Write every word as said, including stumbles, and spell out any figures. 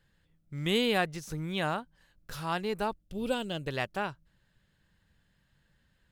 में अज्ज स'ञां खाने दा पूरा नंद लैता।